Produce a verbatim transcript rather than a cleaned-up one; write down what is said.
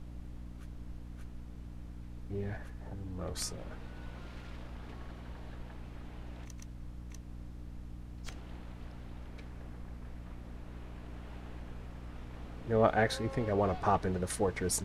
Yeah, Hermosa. You know what? I actually think I want to pop into the fortress